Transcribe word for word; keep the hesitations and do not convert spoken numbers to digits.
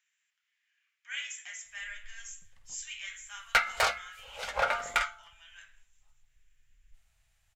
Braised asparagus, sweet and sour calamari, and roasted omelette.